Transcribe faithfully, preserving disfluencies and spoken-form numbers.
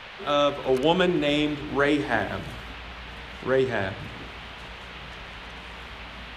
Of a woman named Rahab. Rahab.